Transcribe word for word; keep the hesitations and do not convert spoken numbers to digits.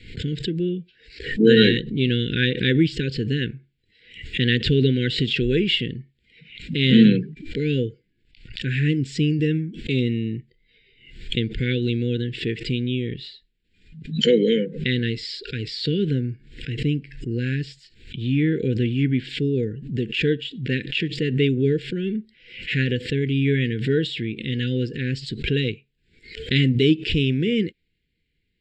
comfortable right. that, you know, I, I reached out to them and I told them our situation. And mm. bro, I hadn't seen them in in probably more than fifteen years. Oh, wow. And I, I saw them, I think, last year or the year before. The church, that church that they were from, had a thirty-year anniversary, and I was asked to play. And they came in,